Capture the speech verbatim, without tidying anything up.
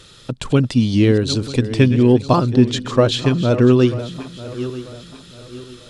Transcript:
Twenty years of continual bondage crush him utterly.